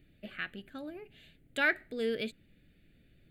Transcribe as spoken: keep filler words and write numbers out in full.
happy color. Dark blue is